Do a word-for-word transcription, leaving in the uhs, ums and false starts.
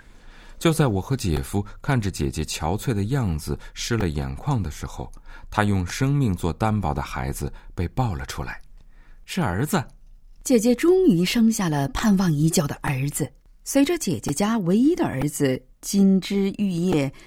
就在我和姐夫看着姐姐憔悴的样子湿了眼眶的时候，他用生命做担保的孩子被抱了出来，是儿子。姐姐终于生下了盼望已久的儿子。随着姐姐家唯一的儿子金枝玉叶